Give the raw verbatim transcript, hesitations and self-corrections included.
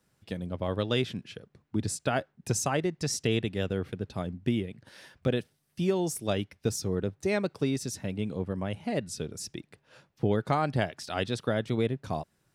beginning of our relationship. We deci- decided to stay together for the time being, but it feels like the sword of Damocles is hanging over my head, so to speak. For context, I just graduated college.